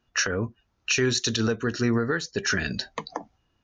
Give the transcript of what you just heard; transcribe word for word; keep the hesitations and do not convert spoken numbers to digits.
True, choose to deliberately reverse the trend.